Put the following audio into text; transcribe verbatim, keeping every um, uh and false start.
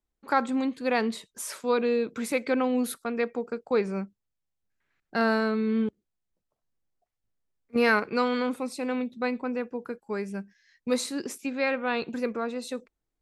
bocados muito grandes. Se for, eh, por isso é que eu não uso quando é pouca coisa. Ahm, yeah, não, não funciona muito bem quando é pouca coisa. Mas se se estiver bem, por exemplo, às vezes eu